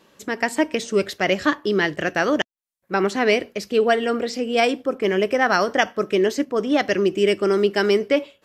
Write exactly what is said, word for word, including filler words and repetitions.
misma casa que su expareja y maltratadora. Vamos a ver, es que igual el hombre seguía ahí porque no le quedaba otra, porque no se podía permitir económicamente